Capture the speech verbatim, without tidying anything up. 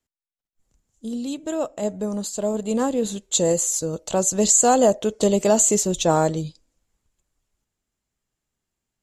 Il libro ebbe uno straordinario successo, trasversale a tutte le classi sociali.